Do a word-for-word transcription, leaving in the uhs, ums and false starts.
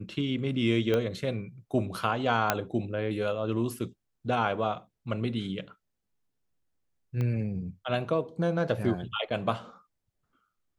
ที่ไม่ดีเยอะๆอย่างเช่นกลุ่มค้ายาหรือกลุ่มอะไรเยอะๆเราจะรู้สึกได้ว่ามันไม่ดีอ่ะอืมอันนั้นก็น่าน่าจะใช่ ฟีลคล้ายกันปะ